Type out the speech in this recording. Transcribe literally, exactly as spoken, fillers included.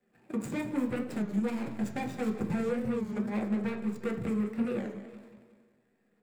It's definitely vintage, yeah, especially the poetry you got and the one who's good for your career.